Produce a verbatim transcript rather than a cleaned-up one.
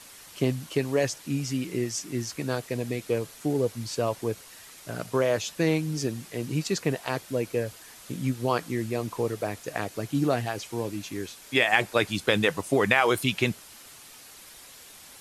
can can rest easy, is is not going to make a fool of himself with uh, brash things, and, and he's just going to act like a you want your young quarterback to act, like Eli has for all these years. Yeah, act like he's been there before. Now, if he can